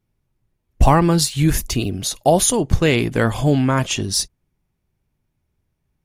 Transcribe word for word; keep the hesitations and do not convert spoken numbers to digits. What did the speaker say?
Parma's youth teams also play their home matches.